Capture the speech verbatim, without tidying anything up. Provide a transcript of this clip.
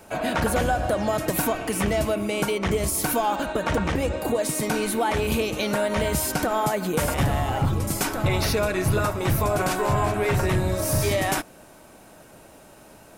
Cause a lot of motherfuckers never made it this far, but the big question is why you hating on this star, yeah. And shorties love me for the wrong reasons, yeah.